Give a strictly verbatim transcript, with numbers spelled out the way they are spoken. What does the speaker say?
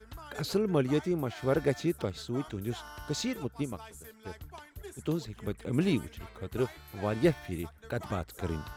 اصل مٲلیٲتی مشورٕ گژھِ تۄہہِ سۭتۍ تُہنٛدِس کثیر مدتی مقصدس پٮ۪ٹھ تہنٛز حکمت عملی وٕچھنہٕ خٲطرٕ واریاہ پھِرِ کتھ باتھ کرٕنۍ۔